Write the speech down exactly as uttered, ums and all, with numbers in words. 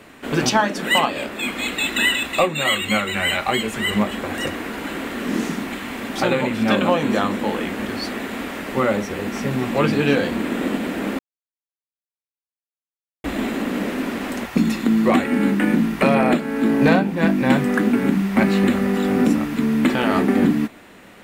Was it Chariots of Fire? Oh no, no, no, no. I got something much better. So I don't even know. Turn the volume down fully. Just... Where is it? It's in what is it doing? Right. Uh, no, no, no. Actually, no. Turn it up again.